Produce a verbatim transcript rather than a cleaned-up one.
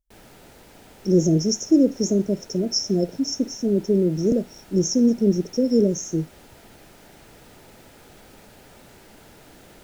Les industries les plus importantes sont la construction automobile, les semi-conducteurs et l'acier.